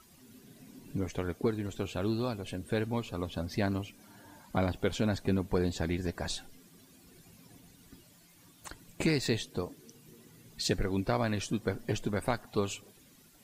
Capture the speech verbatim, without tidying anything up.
Nuestro recuerdo y nuestro saludo a los enfermos, a los ancianos, a las personas que no pueden salir de casa. ¿Qué es esto?, se preguntaban estupefactos